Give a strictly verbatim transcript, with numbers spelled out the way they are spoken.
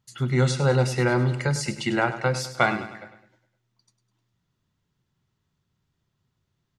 Estudiosa de la cerámica sigillata hispánica.